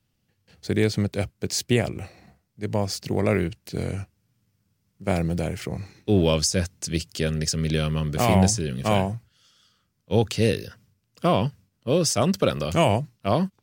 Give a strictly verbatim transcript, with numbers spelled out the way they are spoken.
Så det är som ett öppet spjäll. Det bara strålar ut eh, värme därifrån. Oavsett vilken liksom, miljö man befinner ja, sig i ungefär. Ja. Okej. Ja, och sant på den då. Ja. Ja.